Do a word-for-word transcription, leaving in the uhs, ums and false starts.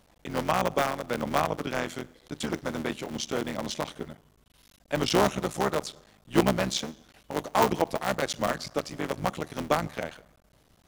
in normale banen, bij normale bedrijven, natuurlijk met een beetje ondersteuning aan de slag kunnen. En we zorgen ervoor dat jonge mensen, maar ook ouderen op de arbeidsmarkt, dat die weer wat makkelijker een baan krijgen.